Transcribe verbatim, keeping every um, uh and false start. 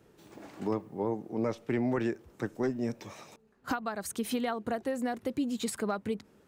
У нас в Приморье такой нету. Хабаровский филиал протезно-ортопедического предприятия